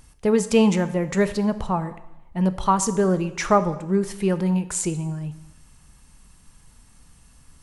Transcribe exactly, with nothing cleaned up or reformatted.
There was danger of their drifting apart, and the possibility troubled Ruth Fielding exceedingly.